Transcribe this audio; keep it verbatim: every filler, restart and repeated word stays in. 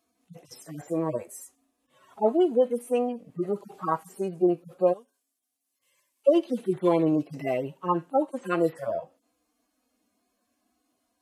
the dispensing race. Are we witnessing biblical prophecies being fulfilled? Thank you for joining me today on Focus on Israel.